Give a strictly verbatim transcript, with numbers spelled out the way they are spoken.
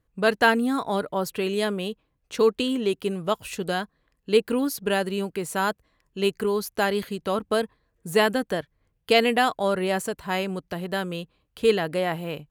برطانیہ اور آسٹریلیا میں چھوٹی لیکن وقف شدہ لیکروس برادریوں کے ساتھ، لیکروس تاریخی طور پر زیادہ تر کینیڈا اور ریاستہائے متحدہ میں کھیلا گیا ہے۔